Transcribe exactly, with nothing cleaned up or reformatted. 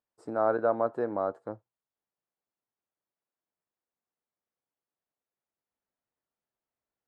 Assim, na área da matemática.